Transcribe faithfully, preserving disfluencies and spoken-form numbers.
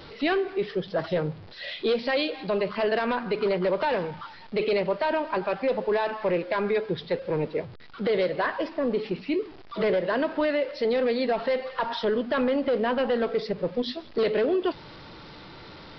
y frustración. Y es ahí donde está el drama de quienes le votaron, de quienes votaron al Partido Popular por el cambio que usted prometió. ¿De verdad es tan difícil? ¿De verdad no puede, señor Bellido, hacer absolutamente nada de lo que se propuso? Le pregunto